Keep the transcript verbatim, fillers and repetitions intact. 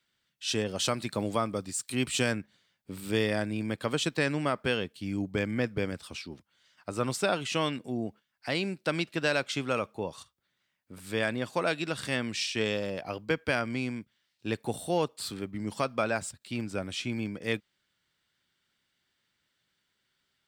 שרשמתי כמובן בדיסקריפשן, ואני מקווה שתהנו מהפרק, כי הוא באמת באמת חשוב. אז הנושא הראשון הוא, האם תמיד כדאי להקשיב ללקוח? ואני יכול להגיד לכם שהרבה פעמים לקוחות, ובמיוחד בעלי עסקים, זה אנשים עם אגו,